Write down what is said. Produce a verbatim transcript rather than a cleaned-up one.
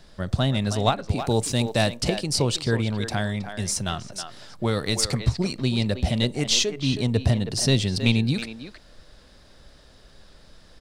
planning is a lot of people think that taking Social Security and retiring is synonymous, where it's completely independent. It should be independent decisions, meaning you can